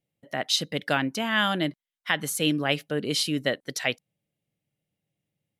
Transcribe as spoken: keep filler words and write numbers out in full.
that ship had gone down and had the same lifeboat issue that the Titanic.